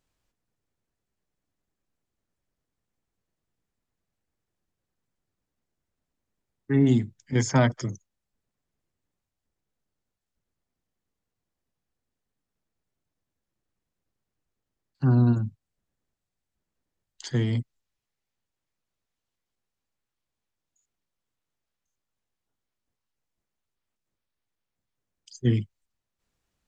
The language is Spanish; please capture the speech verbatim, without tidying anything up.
Sí, exacto. Mm, sí, sí.